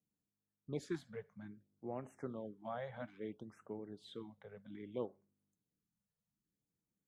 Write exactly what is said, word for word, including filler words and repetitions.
Missus Brickman wants to know why her rating score is so terribly low.